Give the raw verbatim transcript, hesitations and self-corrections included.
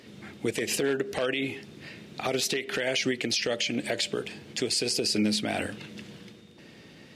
with a third-party, out-of-state crash reconstruction expert to assist us in this matter.